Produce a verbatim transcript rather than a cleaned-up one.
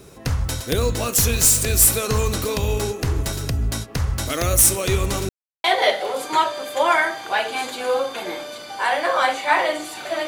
It was locked before. Why can't you open it? I don't know. I tried it.